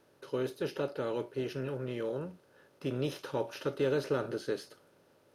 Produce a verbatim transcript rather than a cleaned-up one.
Größte Stadt der Europäischen Union, die nicht Hauptstadt ihres Landes ist.